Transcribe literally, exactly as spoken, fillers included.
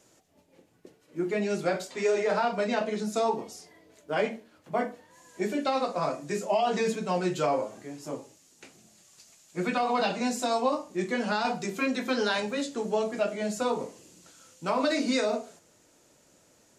You can use WebSphere. You have many application servers, right? But if we talk about this, all deals with normally Java. Okay, so if we talk about application server, you can have different different language to work with application server. Normally here,